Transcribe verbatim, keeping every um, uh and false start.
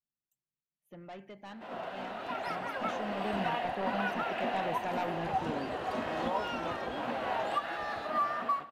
Zenbaitetan, askatasun hori merkatuaren zatiketa bezala ulertu du.